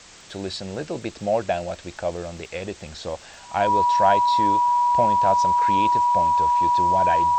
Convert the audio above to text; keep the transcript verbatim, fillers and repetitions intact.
to listen a little bit more than what we cover on the editing. So I will try to point out some creative point of view to what I